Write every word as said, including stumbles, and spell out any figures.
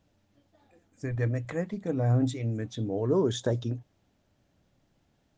The Democratic Alliance in Mtshimolo is taking